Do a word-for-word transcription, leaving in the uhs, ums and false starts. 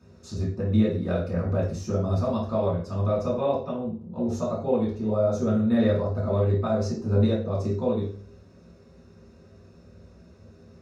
sä sitten dieetin jälkeen rupeatkin syömään samat kalorit. Sanotaan, että sä oot aloittanut ollut sata kolmekymmentä kiloa ja syönyt neljätuhatta kaloria päivässä, sitten sä dieettaat siitä kolmekymmentä